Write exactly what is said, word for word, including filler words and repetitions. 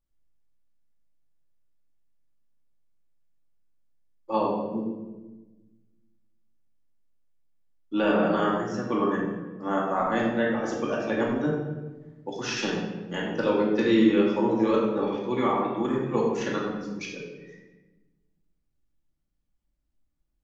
اه. لا، انا عايز اكل وانام. انا تعبان هناك وعايز اكل اكله جامده واخش انام. يعني انت لو جبت لي خروف دلوقتي ذبحته لي وعملته لي اكله واخش انام، ما عنديش مشكله.